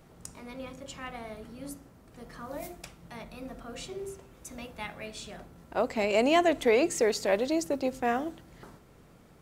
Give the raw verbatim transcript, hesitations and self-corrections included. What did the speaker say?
And then you have to try to use the color uh, in the potions to make that ratio. Okay. Any other tricks or strategies that you found?